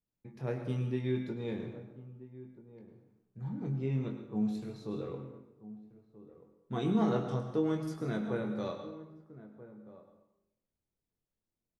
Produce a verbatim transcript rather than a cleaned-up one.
最近で言うとね、何のゲームが面白そうだろう。まあ今だパッと思いつくのはやっぱりなんか、